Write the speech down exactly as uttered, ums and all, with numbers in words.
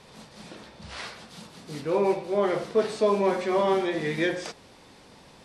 You don't want to put so much on that you get